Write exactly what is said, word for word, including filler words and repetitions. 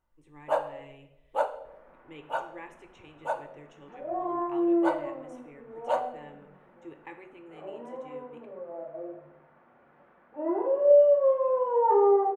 right away, make drastic changes with their children, pull them out of that atmosphere, protect them, do everything they need to do. Because